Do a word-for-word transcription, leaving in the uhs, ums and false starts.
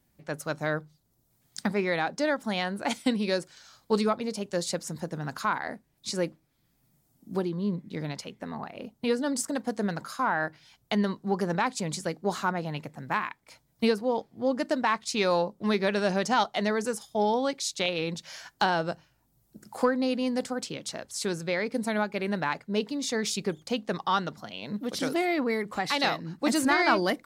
that's with her. I figured out dinner plans. And he goes, well, do you want me to take those chips and put them in the car? She's like, what do you mean you're going to take them away? And he goes, no, I'm just going to put them in the car and then we'll get them back to you. And she's like, well, how am I going to get them back? And he goes, well, we'll get them back to you when we go to the hotel. And there was this whole exchange of coordinating the tortilla chips. She was very concerned about getting them back, making sure she could take them on the plane. Which, which is a very weird question. I know. Which it's is not very, a liquid.